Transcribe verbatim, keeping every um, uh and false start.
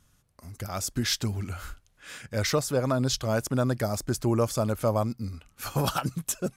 Gaspistole. Er schoss während eines Streits mit einer Gaspistole auf seine Verwandten. Verwandten?